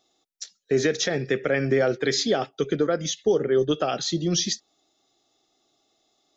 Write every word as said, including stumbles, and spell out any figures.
L'esercente prende altresì atto che dovrà disporre o dotarsi di un sistema